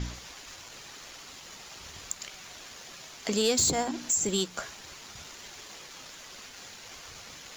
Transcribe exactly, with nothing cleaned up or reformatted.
Леша Свик.